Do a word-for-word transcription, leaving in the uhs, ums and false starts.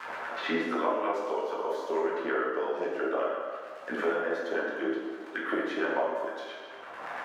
She is the long-lost daughter of Stormir Tir Bal Hedradai, in Vilnius to include Lucretia Malkovich.